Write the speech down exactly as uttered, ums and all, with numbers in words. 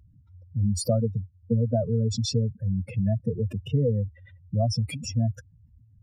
when you started to build that relationship and you connect it with the kid, you also can connect